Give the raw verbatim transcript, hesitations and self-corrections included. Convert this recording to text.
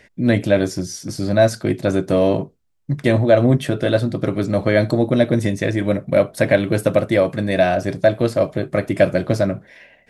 No, y claro, eso es, eso es un asco y tras de todo quieren jugar mucho todo el asunto, pero pues no juegan como con la conciencia de decir, bueno, voy a sacar algo de esta partida, voy a aprender a hacer tal cosa, voy a pr- practicar tal cosa, ¿no?